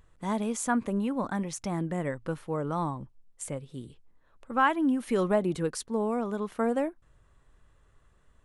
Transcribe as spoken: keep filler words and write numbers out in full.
"That is something you will understand better before long," said he, "providing you feel ready to explore a little further."